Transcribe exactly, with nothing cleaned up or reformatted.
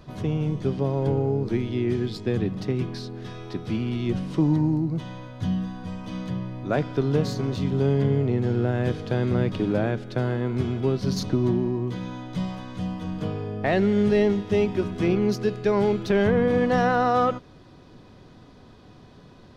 Think of all the years that it takes to be a fool. Like the lessons you learn in a lifetime, like your lifetime was a school. And then think of things that don't turn out.